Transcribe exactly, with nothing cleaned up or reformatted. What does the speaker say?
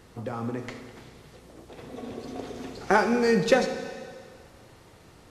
Dominic. Um, just...